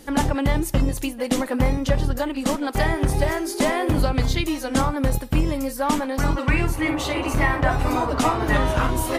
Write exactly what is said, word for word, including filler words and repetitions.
I'm like Eminem, spitting the speeds they don't recommend. Judges are gonna be holding up tens, tens, tens. I'm in Shady's anonymous, the feeling is ominous. Will the real Slim Shady stand up from all the commoners? I'm Slim